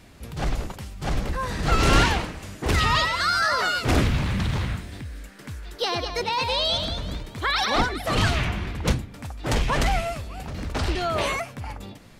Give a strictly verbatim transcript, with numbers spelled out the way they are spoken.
Get ready! Fight!